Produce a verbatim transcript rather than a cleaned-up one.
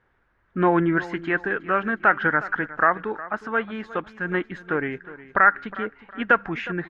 Но университеты должны также раскрыть правду о своей собственной истории, практике и допущенных